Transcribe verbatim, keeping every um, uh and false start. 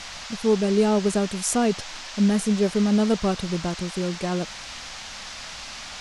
Before Belial was out of sight, a messenger from another part of the battlefield galloped.